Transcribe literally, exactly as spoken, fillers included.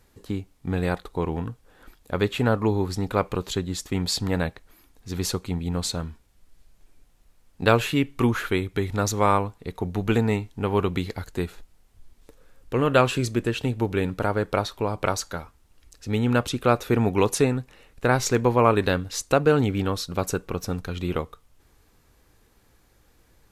miliard korun a většina dluhu vznikla prostřednictvím směnek s vysokým výnosem. Další průšvih bych nazval jako bubliny novodobých aktiv. Plno dalších zbytečných bublin právě prasklo a praská. Zmíním například firmu Glocin, která slibovala lidem stabilní výnos dvacet procent každý rok.